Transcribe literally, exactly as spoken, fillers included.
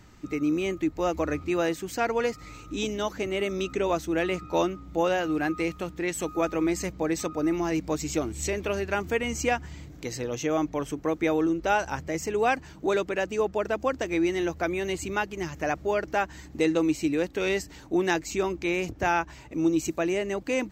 mantenimiento y poda correctiva de sus árboles y no generen microbasurales con poda durante estos tres o cuatro meses. Por eso ponemos a disposición centros de transferencia que se lo llevan por su propia voluntad hasta ese lugar, o el operativo puerta a puerta, que vienen los camiones y máquinas hasta la puerta del domicilio. Esto es una acción que esta Municipalidad de Neuquén